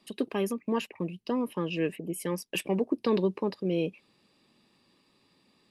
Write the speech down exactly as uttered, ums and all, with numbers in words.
Surtout que, par exemple, moi, je prends du temps, enfin, je fais des séances je prends beaucoup de temps de repos entre mes